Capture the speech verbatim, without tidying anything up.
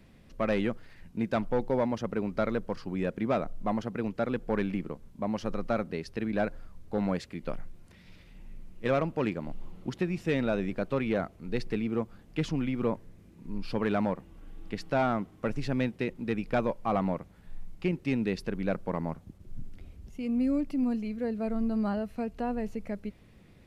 Para ello, ni tampoco vamos a preguntarle por su vida privada, vamos a preguntarle por el libro, vamos a tratar de Esther Vilar como escritora. El varón polígamo. Usted dice en la dedicatoria de este libro que es un libro sobre el amor, que está precisamente dedicado al amor. ¿Qué entiende Esther Vilar por amor? Sí, en mi último libro, El varón domado, faltaba ese capítulo